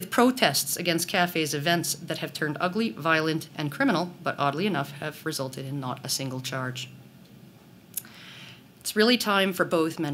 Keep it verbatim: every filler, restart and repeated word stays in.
protests against cafes, events that have turned ugly, violent, and criminal, but oddly enough have resulted in not a single charge. It's really time for both men